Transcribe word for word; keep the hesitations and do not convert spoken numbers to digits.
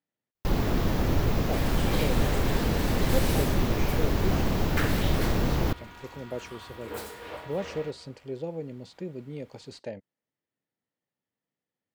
Як ми бачили сьогодні, була через централізовані мости в одній екосистемі.